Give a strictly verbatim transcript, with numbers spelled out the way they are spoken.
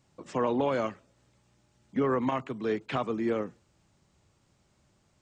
For a lawyer, you're remarkably cavalier.